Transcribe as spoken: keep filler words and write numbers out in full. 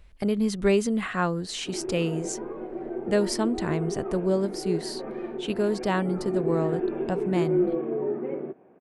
and in his brazen house she stays, though sometimes, at the will of Zeus, she goes down into the world of men.